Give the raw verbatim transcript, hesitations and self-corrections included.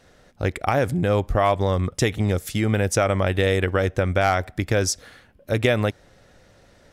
Like, I have no problem taking a few minutes out of my day to write them back because, again, like,